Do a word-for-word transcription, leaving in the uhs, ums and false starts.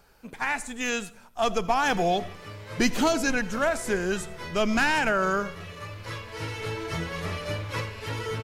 passages of the Bible because it addresses the matter